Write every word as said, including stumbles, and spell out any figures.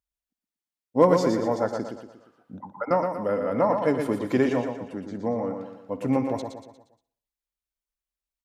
Ouais, ouais, c'est les grands axes et tout. Maintenant, bah, maintenant, après, il faut éduquer les gens. Tu te dis, bon, euh, bon, tout le monde pense